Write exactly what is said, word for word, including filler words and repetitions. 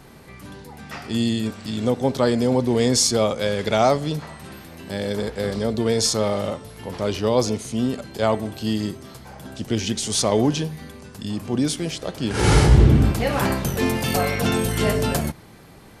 e, e não contrair nenhuma doença é, grave, é, é, nenhuma doença contagiosa, enfim, é algo que, que prejudica a sua saúde e por isso que a gente está aqui. Relaxa.